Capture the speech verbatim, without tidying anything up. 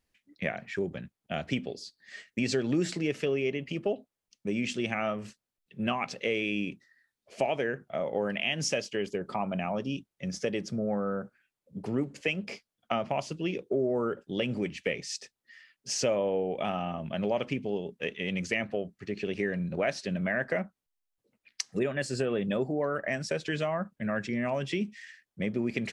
Yeah, Shobin, uh, peoples. These are loosely affiliated people. They usually have not a father uh, or an ancestor as their commonality. Instead, it's more groupthink, uh, possibly, or language-based. So, um, and a lot of people, an example, particularly here in the West, in America, we don't necessarily know who our ancestors are in our genealogy. Maybe we can